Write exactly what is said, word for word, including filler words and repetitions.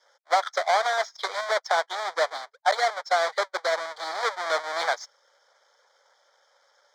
وقت آن است که این را تغییر دهید اگر متعهد به درونگیری گوناگونی هستید.